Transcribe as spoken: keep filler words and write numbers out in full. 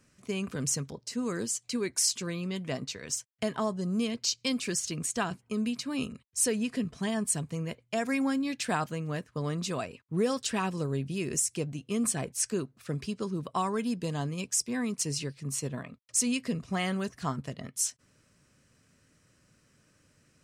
Thing from simple tours to extreme adventures and all the niche, interesting stuff in between. So you can plan something that everyone you're traveling with will enjoy. Real traveler reviews give the inside scoop from people who've already been on the experiences you're considering. So you can plan with confidence.